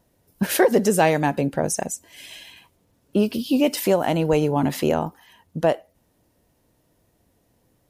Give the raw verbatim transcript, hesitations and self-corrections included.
for the desire mapping process. You, you get to feel any way you want to feel, but